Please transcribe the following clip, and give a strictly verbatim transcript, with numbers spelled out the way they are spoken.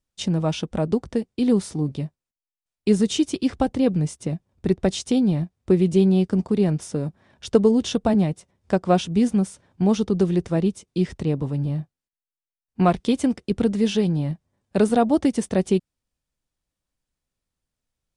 на ваши продукты или услуги. Изучите их потребности, предпочтения, поведение и конкуренцию, чтобы лучше понять, как ваш бизнес может удовлетворить их требования. Маркетинг и продвижение. Разработайте стратегию